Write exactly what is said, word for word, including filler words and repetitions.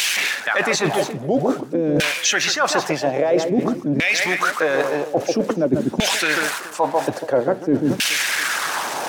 Ja, het is een boek, uh, zoals je zelf zegt, het is een reisboek. Een reisboek uh, op zoek naar de krochten van het karakter